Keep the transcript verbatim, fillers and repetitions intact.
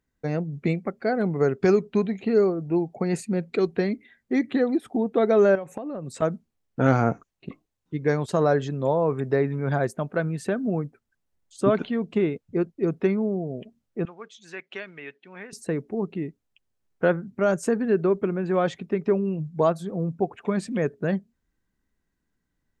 Ganha bem pra caramba, velho. Pelo tudo que eu, do conhecimento que eu tenho e que eu escuto a galera falando, sabe? Aham. Que, que ganha um salário de nove, dez mil reais. Então, pra mim, isso é muito. Só Ent- que o quê? Eu, eu tenho. Eu não vou te dizer que é meio, eu tenho um receio. Por quê? Pra, pra ser vendedor, pelo menos eu acho que tem que ter um, base- um pouco de conhecimento, né?